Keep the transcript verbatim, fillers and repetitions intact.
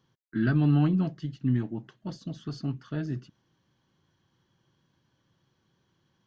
L'amendement identique numéro trois cent soixante-treize est...